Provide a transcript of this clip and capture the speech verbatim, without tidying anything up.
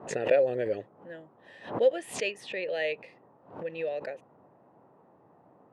It's not that long ago. No. What was State Street like when you all got